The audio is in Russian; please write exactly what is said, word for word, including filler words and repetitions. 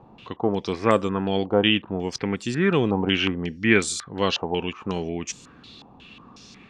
какому-то заданному алгоритму в автоматизированном режиме без вашего ручного учета,